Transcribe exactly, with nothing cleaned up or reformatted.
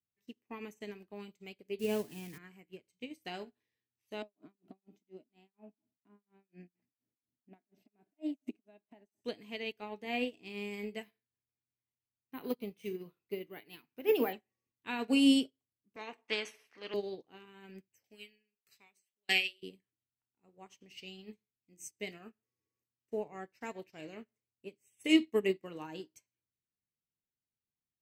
keep promising I'm going to make a video, and I have yet to do so. So I'm going to do it now. Um, I'm not going to show my face because I've had a splitting headache all day and not looking too good right now. But anyway, uh, we bought this little um, twin Cosplay uh, wash machine and spinner for our travel trailer. It's super duper light.